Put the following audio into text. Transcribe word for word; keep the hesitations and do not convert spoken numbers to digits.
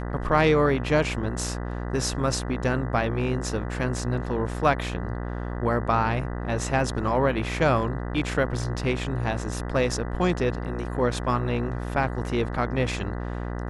a priori judgments, this must be done by means of transcendental reflection, whereby, as has been already shown, each representation has its place appointed in the corresponding faculty of cognition,